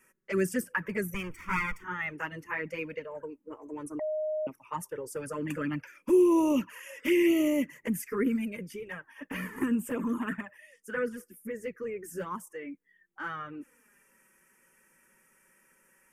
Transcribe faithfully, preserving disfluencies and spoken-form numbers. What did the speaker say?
it was just because the entire time, that entire day, we did all the all the ones on the, of the hospital. So it was all me going like, oh, eh, and screaming at Gina. And so, uh, so that was just physically exhausting. Um,